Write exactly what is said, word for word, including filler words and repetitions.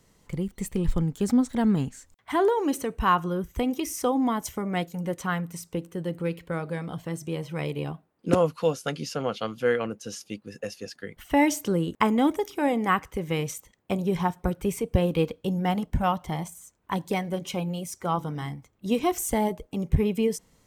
της τηλεφωνικής μας γραμμής. Hello, Mister Pavlou. Thank you so much for making the time to speak to the Greek program of S B S Radio. No, of course. Thank you so much. I'm very honored to speak with S B S Greek. Firstly, I know that you're an activist and you have participated in many protests against the Chinese government. You have said in previous